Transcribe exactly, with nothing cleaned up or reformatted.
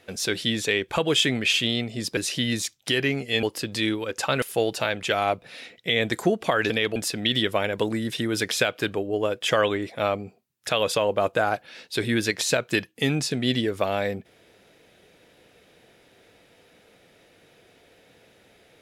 And so he's a publishing machine. He's he's getting able to do a ton of full-time job. And the cool part is enabled to Mediavine. I believe he was accepted, but we'll let Charlie um, tell us all about that. So he was accepted into Mediavine.